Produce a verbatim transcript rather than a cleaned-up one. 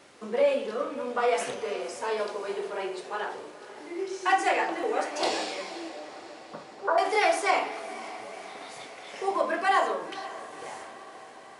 Ombreiro, non vai a ser que saia o covello por aí disparado. Achégate, Hugo, achégate. De tres, eh? Hugo, preparado?